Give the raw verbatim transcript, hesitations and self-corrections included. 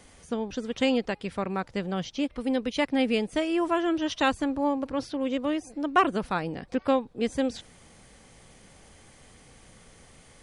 Są przyzwyczajeni do takiej formy aktywności. Powinno być jak najwięcej i uważam, że z czasem było po prostu ludzie, bo jest no bardzo fajne. Tylko jestem